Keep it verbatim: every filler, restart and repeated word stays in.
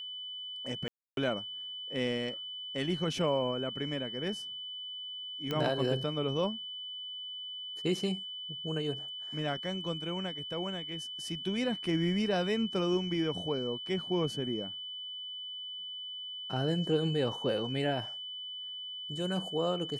Espectacular. Eh, elijo yo la primera, ¿querés? Y vamos Dale, dale. contestando los dos. Sí, sí, una y una. Mira, acá encontré una que está buena, que es, si tuvieras que vivir adentro de un videojuego, ¿qué juego sería? Adentro de un videojuego, mira, yo no he jugado lo que